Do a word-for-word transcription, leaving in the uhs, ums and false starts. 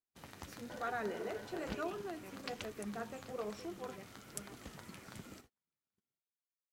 Sunt paralele. Cele două înălțimi reprezentate cu roșu vor